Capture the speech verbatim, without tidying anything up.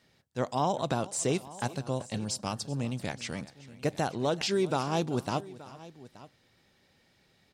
They're all about safe, ethical, and responsible manufacturing. Get that luxury vibe without...